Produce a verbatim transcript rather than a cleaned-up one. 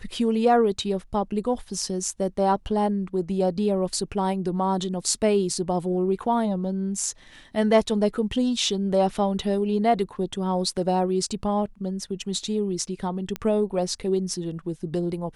peculiarity of public offices that they are planned with the idea of supplying the margin of space above all requirements, and that on their completion they are found wholly inadequate to house the various departments which mysteriously come into progress coincident with the building of